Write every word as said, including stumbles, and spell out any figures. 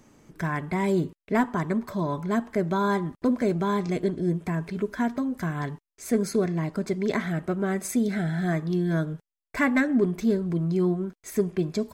การได้ลาบปลาน้ำของลาบไก่บ้านต้มไก่บ้านและอื่นๆตามที่ลูกค้าต้องการซึ่งส่วนหลายก็จะมีอาหารประมาณ สี่ถึงห้า อาหารเยืองถ้านางบุญเทียงบุญยุงซึ่งเป็นเจ้า